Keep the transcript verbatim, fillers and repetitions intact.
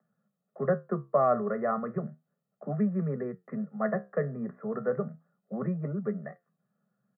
குடத்துப்பால் உரையாமையும் குவியுமிலேற்றின் மடக்கண்ணீர் சோர்தலும் உரியில் வெண்ண